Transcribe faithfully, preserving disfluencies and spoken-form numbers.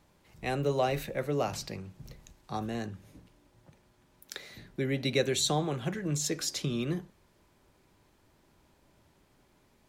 and the life everlasting. Amen. We read together Psalm one hundred sixteen,